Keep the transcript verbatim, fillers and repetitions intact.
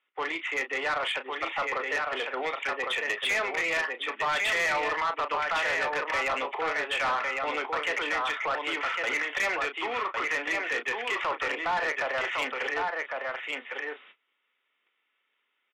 poliției de iarăși a dispersat protestele pe unsprezece decembrie, după aceea a urmat adoptarea de către Ianucovici a unui pachet legislativ extrem de dur, cu tendințe deschis autoritare care ar fi interzis